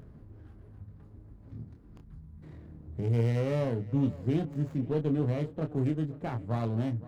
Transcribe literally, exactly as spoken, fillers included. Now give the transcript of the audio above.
É, duzentos e cinquenta mil reais para corrida de cavalo, né?